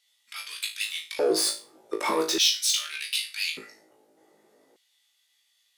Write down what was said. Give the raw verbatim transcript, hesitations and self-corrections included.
public opinion polls, the politicians started a campaign.